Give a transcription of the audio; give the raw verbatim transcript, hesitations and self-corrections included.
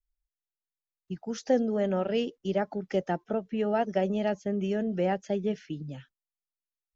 Ikusten duen horri irakurketa propio bat gaineratzen dion behatzaile fina.